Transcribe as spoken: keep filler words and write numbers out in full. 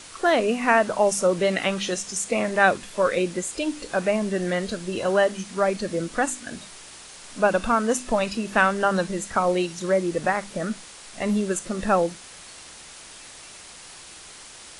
Clay had also been anxious to stand out for a distinct abandonment of the alleged right of impressment, but upon this point he found none of his colleagues ready to back him, and he was compelled